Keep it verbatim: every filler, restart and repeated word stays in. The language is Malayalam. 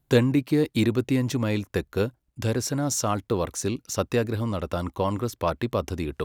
ദണ്ഡിക്ക് ഇരുപത്തിയഞ്ച് മൈൽ തെക്ക് ധരസന സാൾട്ട് വർക്സിൽ സത്യാഗ്രഹം നടത്താൻ കോൺഗ്രസ് പാർട്ടി പദ്ധതിയിട്ടു.